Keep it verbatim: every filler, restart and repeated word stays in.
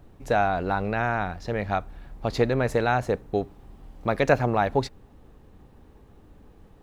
จะล้างหน้าใช่ไหมครับพอเช็ดด้วยไมเซล่าเสร็จปุ๊บมันก็จะทำลายพวก